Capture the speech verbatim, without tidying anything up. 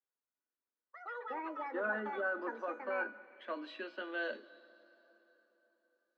Gel gel Yani mutfakta gel çalışıyorsan mutfakta ve çalışıyorsan ve